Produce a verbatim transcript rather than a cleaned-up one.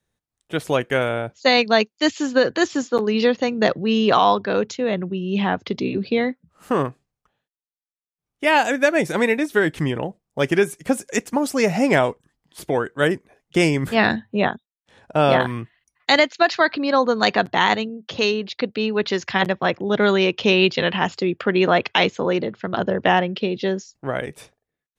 Just like uh saying like this is the this is the leisure thing that we all go to and we have to do here. Huh. Yeah, I mean, that makes I mean it is very communal. Like it is because it's mostly a hangout sport, right? Game. Yeah, yeah. Um yeah. And it's much more communal than like a batting cage could be, which is kind of like literally a cage and it has to be pretty like isolated from other batting cages. Right.